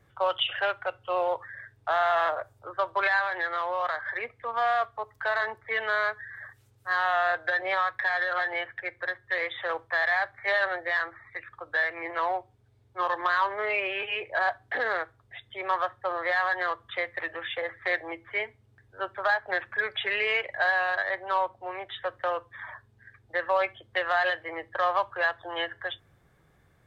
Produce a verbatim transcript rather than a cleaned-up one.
скочиха като а, заболяване на Лора Христова под карантина, а, Данила Кадева днеска и предстоеше операция. Надявам се всичко да е минало нормално и а, ще има възстановяване от четири до шест седмици. Затова сме включили а, едно от момичетата от девойките, Валя Димитрова, която днеска ще